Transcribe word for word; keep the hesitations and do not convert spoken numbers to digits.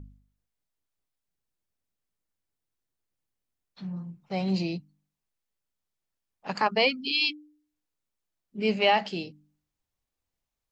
Hum, Entendi. Acabei de, de ver aqui.